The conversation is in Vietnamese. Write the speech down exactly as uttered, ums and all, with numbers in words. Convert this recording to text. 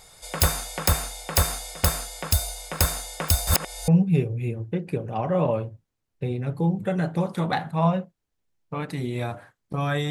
Cũng hiểu hiểu cái kiểu đó rồi, thì nó cũng rất là tốt cho bạn thôi. Tôi thì à, tôi